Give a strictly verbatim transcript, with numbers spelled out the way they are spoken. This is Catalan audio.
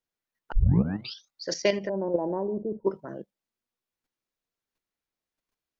Se centren en l'anàlisi formal.